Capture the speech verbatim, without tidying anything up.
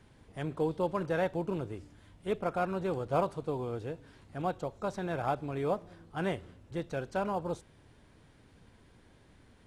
એમ કહું તો પણ જરાય ખોટું નથી. એ પ્રકારનો જે વધારો થતો ગયો છે એમાં ચોક્કસ એને રાહત મળી હોત અને જે ચર્ચાનો આપણો